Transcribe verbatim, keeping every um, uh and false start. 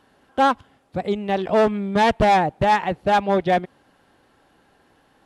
فإن الأمة تأثم جميعا.